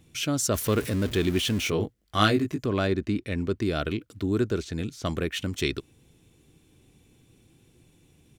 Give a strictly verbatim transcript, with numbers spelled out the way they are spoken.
ഷാ സഫർ എന്ന television show ആയിരത്തി തൊള്ളായിരത്തി എൺപത്തിയാറിൽ ദൂരദർശനിൽ സംപ്രേഷണം ചെയ്തു.